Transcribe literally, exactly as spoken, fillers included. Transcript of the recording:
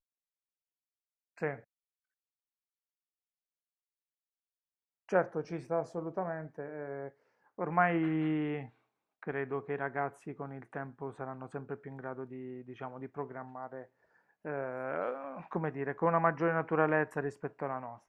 Sì, certo, ci sta assolutamente. eh, Ormai credo che i ragazzi con il tempo saranno sempre più in grado di, diciamo, di programmare, eh, come dire, con una maggiore naturalezza rispetto alla nostra.